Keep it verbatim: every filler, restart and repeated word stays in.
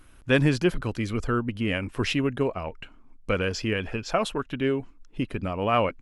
Then his difficulties with her began, for she would go out, but as he had his housework to do, he could not allow it.